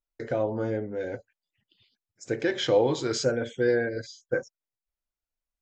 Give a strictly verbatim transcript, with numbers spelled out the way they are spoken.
quand même, euh, c'était quelque chose. Ça l'a fait. c'était-